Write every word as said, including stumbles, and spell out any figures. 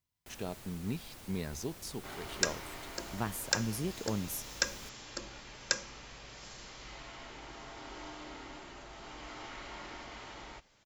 Staaten nicht mehr so zuckrig läuft. Was amüsiert uns?